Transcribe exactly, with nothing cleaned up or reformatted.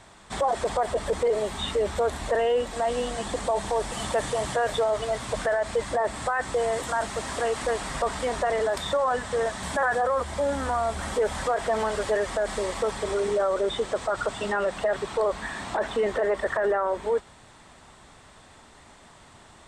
foarte, foarte puternici, toți trei. La ei în echipă au fost niște accidentări, au venit cu cărate la spate, n-ar fost crăități, o accidentare la șold. Da, dar oricum eu sunt foarte mândru de rezultatul soțului, au reușit să facă finală chiar după accidentările pe care le-au avut.